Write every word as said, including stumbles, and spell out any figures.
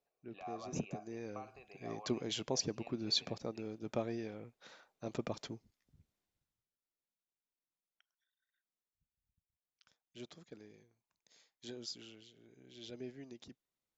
Le La P S G cette Abadía année, es euh, parte de la et, tout, et je Orden pense qu'il y a beaucoup de Cisterciense de supporters de, Berlín. de Paris euh, un peu partout. Je trouve qu'elle est. je- je- je- J'ai jamais vu une équipe